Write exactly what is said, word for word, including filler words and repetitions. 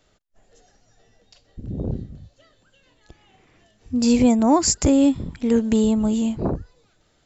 девяностые любимые